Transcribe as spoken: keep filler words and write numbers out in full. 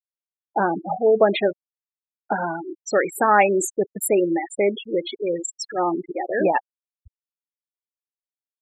um, a whole bunch of um, sorry signs with the same message, which is strong together. Yeah.